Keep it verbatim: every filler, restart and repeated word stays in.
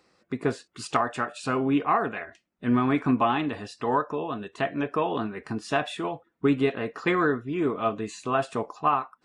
because star charts, so we are there. And when we combine the historical and the technical and the conceptual, we get a clearer view of the celestial clock